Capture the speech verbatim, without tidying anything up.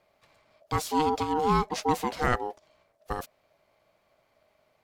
das wir hinter ihm her geschnüffelt haben, warf